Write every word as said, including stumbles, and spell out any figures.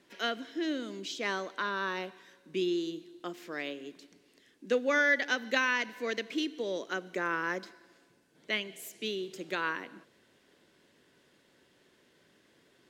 Of whom shall I be afraid? The word of God for the people of God. Thanks be to God.